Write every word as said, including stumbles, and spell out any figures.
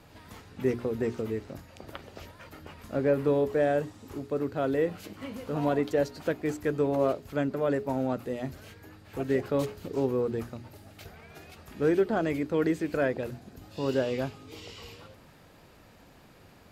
देखो देखो देखो, अगर दो पैर ऊपर उठा ले तो हमारी चेस्ट तक इसके दो फ्रंट वाले पाँव आते हैं। तो देखो वो वो देखो, रोहित उठाने की थोड़ी सी ट्राई कर, हो जाएगा।